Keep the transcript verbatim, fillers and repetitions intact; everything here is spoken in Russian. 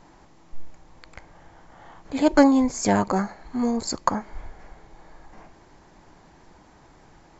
лего ниндзяго музыка